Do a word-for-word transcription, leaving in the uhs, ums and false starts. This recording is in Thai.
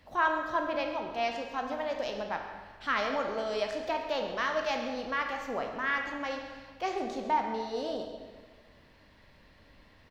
ความคอนฟิเดนซ์ของแกคือความเชื่อมั่นในตัวเองมันแบบหายไปหมดเลยอะคือแกเก่งมากแกดีมากแกสวยมากทำไมแกถึงคิดแบบนี้